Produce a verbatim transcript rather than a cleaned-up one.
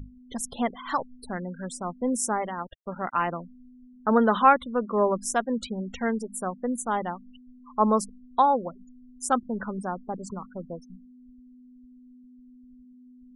just can't help turning herself inside out for her idol. And when the heart of a girl of seventeen turns itself inside out, almost always something comes out that is not her business.